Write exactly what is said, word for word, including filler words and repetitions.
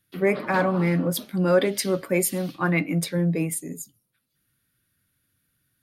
Rick Adelman was promoted to replace him on an interim basis.